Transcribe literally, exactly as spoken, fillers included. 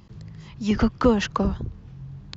я какашка